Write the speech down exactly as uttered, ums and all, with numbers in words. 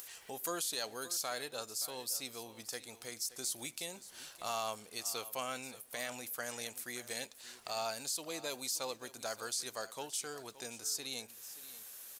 Well, first, yeah, we're excited. Uh, the Soul of Seville will be taking place this weekend. Um, it's a fun, family-friendly, and free event, uh, and it's a way that we celebrate the diversity of our culture within the city and